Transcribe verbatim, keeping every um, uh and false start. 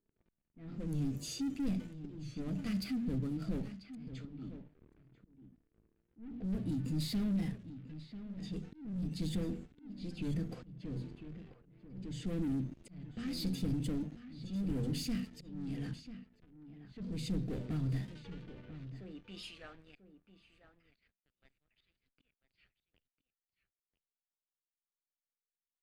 然后念七遍佛大忏悔文后再处理。如果已经烧了，且意念之中一直觉得愧疚，这就说明在八十天中已经留下罪孽了，是会受果报的。所以必须要念。